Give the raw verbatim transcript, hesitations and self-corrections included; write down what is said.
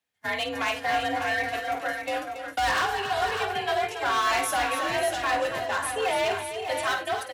turning my curl and hair into a perfume. But I was like, you know, let me give it another try. So I give it another try with the Dossier, the top notes.